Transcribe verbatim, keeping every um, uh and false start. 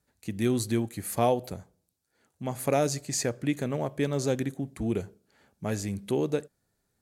que Deus deu o que falta, uma frase que se aplica não apenas à agricultura, mas em toda